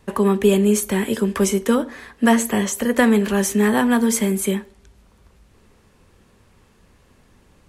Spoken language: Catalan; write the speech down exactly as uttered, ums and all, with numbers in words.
Com a pianista i compositor, va estar estretament relacionada amb la docència.